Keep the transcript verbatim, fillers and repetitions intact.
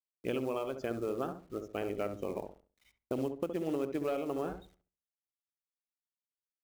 எலும்புகளால் சேர்ந்தது தான் இந்த ஸ்பைனல் கார்டுன்னு சொல்கிறோம். இந்த முப்பத்தி மூணு வெர்டிபிரால நம்ம